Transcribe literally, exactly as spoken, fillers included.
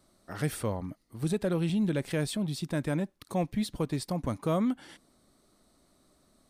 Réforme. Vous êtes à l'origine de la création du site internet campus protestant point com.